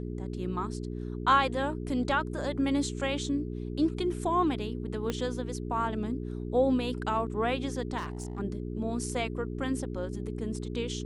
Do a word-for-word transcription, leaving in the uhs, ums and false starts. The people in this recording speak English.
that he must either conduct the administration in conformity with the wishes of his parliament or make outrageous attacks on the most sacred principles of the constitution.